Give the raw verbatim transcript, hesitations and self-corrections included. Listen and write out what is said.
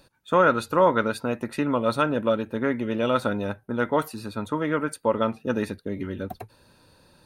Soojadest roogadest näiteks ilma lasanjeplaadita köögivilja lasanje, mille koostises on suvikõrvits, porgand ja teised köögiviljad.